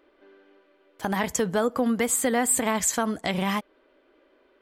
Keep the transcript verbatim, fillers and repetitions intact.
Van harte welkom, beste luisteraars van Radio